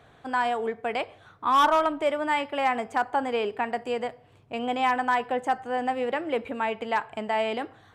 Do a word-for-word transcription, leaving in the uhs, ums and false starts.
നായ ഉൾപ്പെടെ ആറോളം തെരുവ് നായ്ക്കളെയാണ് ചത്ത നിലയിൽ കണ്ടെത്തിയത്. എങ്ങനെയാണ് നായ്ക്കൾ ചത്തതെന്ന വിവരം ലഭ്യമായിട്ടില്ല. എന്തായാലും